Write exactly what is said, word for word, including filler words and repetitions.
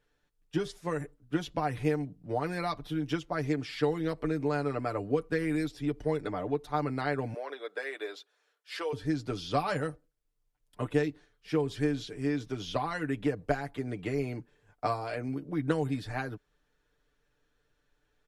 just for just by him wanting that opportunity, just by him showing up in Atlanta, no matter what day it is, to your point, no matter what time of night or morning or day it is, shows his desire, okay, shows his his desire to get back in the game. Uh, and we, we know he's had